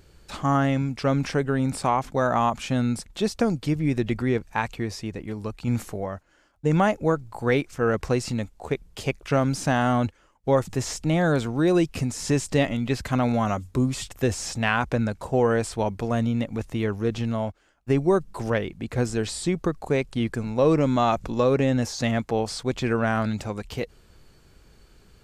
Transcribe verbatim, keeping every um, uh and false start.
time, drum triggering software options just don't give you the degree of accuracy that you're looking for. They might work great for replacing a quick kick drum sound, or if the snare is really consistent and you just kind of want to boost the snap in the chorus while blending it with the original. They work great because they're super quick. You can load them up, load in a sample, switch it around until the kit